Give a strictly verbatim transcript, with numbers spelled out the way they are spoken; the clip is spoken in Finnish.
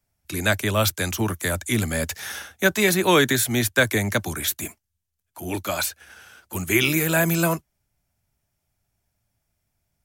Li näki lasten surkeat ilmeet ja tiesi oitis, mistä kenkä puristi. Kuulkaas, kun villieläimillä on...